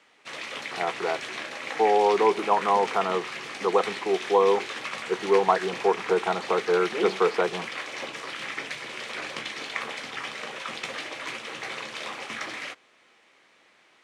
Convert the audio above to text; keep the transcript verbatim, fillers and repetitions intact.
after that. For those that don't know, kind of the weapon school flow, if you will, might be important to kind of start there just for a second.